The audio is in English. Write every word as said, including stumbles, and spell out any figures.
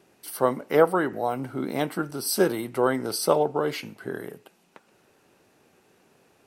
from everyone who entered the city during the celebration period.